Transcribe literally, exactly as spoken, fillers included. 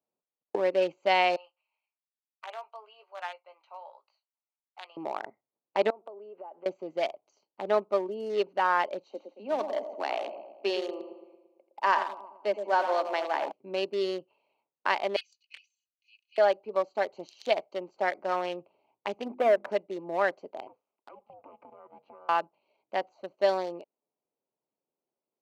where they say, I don't believe what I've been told anymore. I don't believe that this is it. I don't believe that it should feel this way, being at this level of my life. Maybe, I, and they feel like people start to shift and start going, I think there could be more to this. I think I could have a job that's fulfilling